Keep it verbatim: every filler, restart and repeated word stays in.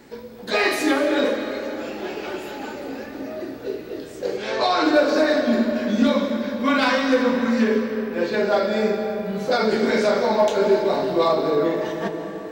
Grazie. Oh, je sais, yo, vous n'avez pas de prier. Mes chers amis, nous savons que ça commence à faire partout.